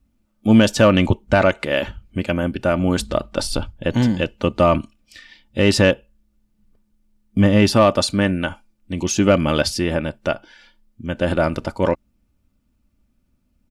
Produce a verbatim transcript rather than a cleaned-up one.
mun mielestä se on niin kuin tärkeä, mikä meidän pitää muistaa tässä, että mm. et, tota, ei se, me ei saatais mennä niin kuin syvemmälle siihen, että me tehdään tätä koronaa